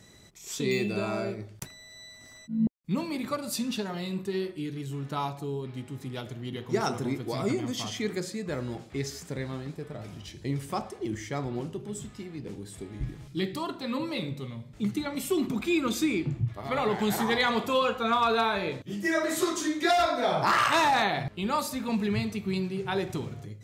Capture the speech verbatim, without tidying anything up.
Sì, dai. Non mi ricordo sinceramente il risultato di tutti gli altri video. Gli altri? Wow, io invece fatto. circa sì ed erano estremamente tragici. E infatti ne usciamo molto positivi da questo video. Le torte non mentono. Il tiramisù un pochino sì, ah, però lo consideriamo no. torta, no dai. Il tiramisù ci inganna! Ah, eh! I nostri complimenti quindi alle torte.